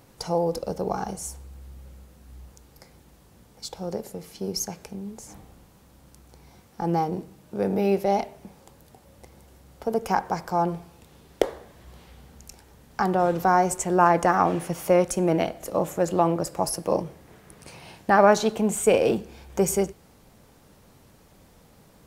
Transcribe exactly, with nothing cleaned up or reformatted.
told otherwise. Just hold it for a few seconds and then remove it, put the cap back on, and are advised to lie down for thirty minutes or for as long as possible. Now, as you can see, this is